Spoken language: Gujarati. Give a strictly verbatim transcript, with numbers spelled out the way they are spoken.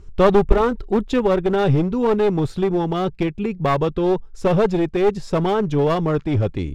તદુપરાંત ઉચ્ચ વર્ગના હિન્દુ અને મુસ્લિમોમાં કેટલીક બાબતો સહજ રીતે જ સમાન જોવા મળતી હતી.